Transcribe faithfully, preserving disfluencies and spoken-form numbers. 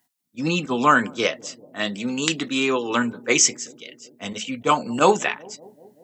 you need to learn Git, and you need to be able to learn the basics of Git. And if you don't know that,